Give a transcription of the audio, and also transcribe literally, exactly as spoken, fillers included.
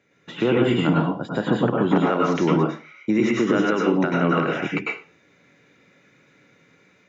La versió addicional està superposada a les dues i disposats al voltant del gràfic.